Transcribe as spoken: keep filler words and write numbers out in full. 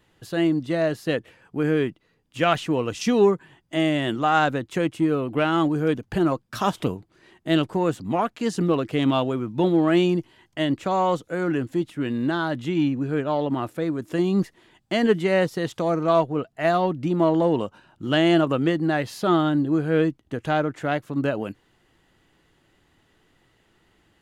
The same jazz set, we heard Joshua LaSure, and live at Churchill Ground, we heard the Pentecostal. And, of course, Marcus Miller came our way with Boomerang, and Charles Earlin featuring Najee. We heard All of My Favorite Things. And the jazz set started off with Al Di Meola, Land of the Midnight Sun. We heard the title track from that one.